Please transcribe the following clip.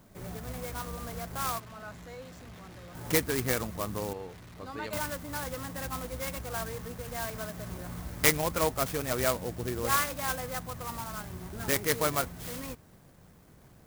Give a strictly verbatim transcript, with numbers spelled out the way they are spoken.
Yo vine llegando donde ya estaba, como a las seis cincuenta. ¿Qué te dijeron cuando...? cuando no me querían decir nada, yo me enteré cuando yo llegué que la vi que ella iba detenida. ¿En otras ocasiones había ocurrido eso? Ya ella le había puesto la mano a la niña. ¿De qué forma?